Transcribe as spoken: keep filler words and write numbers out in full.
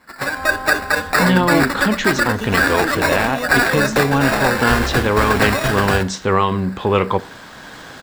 No, countries aren't going to go for that because they want to hold on to their own influence, their own political